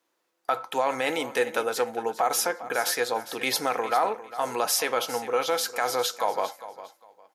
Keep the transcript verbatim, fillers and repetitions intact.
Actualment intenta desenvolupar-se gràcies al turisme rural amb les seves nombroses cases cova.